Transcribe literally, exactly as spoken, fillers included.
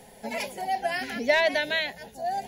Giờ tama